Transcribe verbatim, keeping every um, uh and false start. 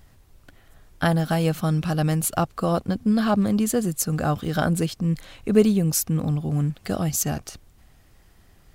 Eine Reihe von Parlamentsabgeordneten haben in dieser Sitzung auch ihre Ansichten über die jüngsten Unruhen geäußert.